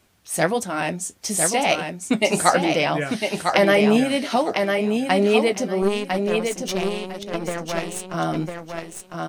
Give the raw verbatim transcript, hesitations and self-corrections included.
several times to several stay times in Carbondale. Yeah. in Carbondale. And I needed hope. And I needed I needed hope. to believe. I needed to believe. And there was um, there was um,